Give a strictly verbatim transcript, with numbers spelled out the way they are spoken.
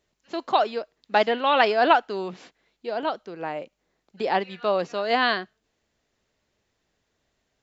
so called you by the law like you're allowed to you're allowed to like date other people also ya